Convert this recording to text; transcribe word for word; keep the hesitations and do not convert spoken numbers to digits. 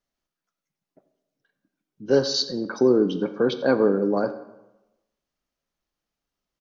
This includes the first ever live